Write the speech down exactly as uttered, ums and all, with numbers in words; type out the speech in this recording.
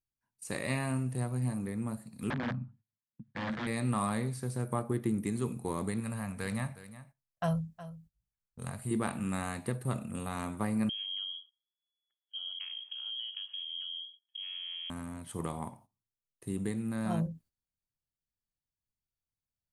Sẽ theo khách hàng đến mà lúc mà sẽ nói sơ sơ qua quy trình tín dụng của bên ngân hàng tới nhé. Ừ. Là khi bạn à, chấp thuận là vay ngân à, sổ đỏ thì bên à, Ừ.